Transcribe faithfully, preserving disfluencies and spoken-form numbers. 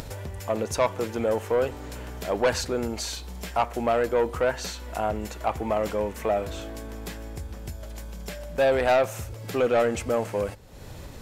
On the top of the Milfoy, uh, Westland's apple marigold cress and apple marigold flowers. There we have blood orange Milfoy.